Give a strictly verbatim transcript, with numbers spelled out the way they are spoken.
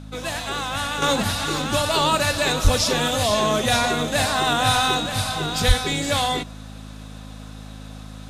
دوباره دل خوش آینده‌ام که بیام